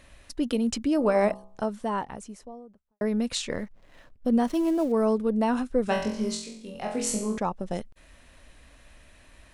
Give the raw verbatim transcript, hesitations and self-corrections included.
was beginning to be aware of that as he swallowed the fiery mixture, but nothing in the world would now have prevented his drinking every single drop of it.